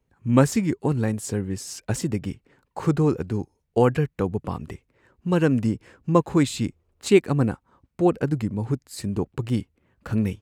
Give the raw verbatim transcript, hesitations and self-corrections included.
ꯃꯁꯤꯒꯤ online service ꯑꯁꯤꯗꯒꯤ ꯈꯨꯗꯣꯜ ꯑꯗꯨ ꯑꯣꯔꯗꯔ ꯇꯧꯕ ꯄꯥꯝꯗꯦ ꯃꯔꯝꯗꯤ ꯃꯈꯣꯏꯁꯤ ꯆꯦꯛ ꯑꯃꯅ ꯄꯣꯠ ꯑꯗꯨꯒꯤ ꯃꯍꯨꯠ ꯁꯤꯟꯗꯣꯛꯄꯒꯤ ꯈꯪꯅꯩ꯫